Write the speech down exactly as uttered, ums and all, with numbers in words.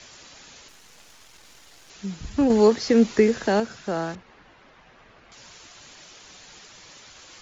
В общем, ты ха-ха.